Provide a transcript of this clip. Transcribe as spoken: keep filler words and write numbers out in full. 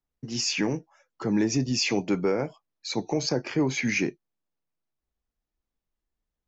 éditions, comme les éditions Debeur, sont consacrées au sujet.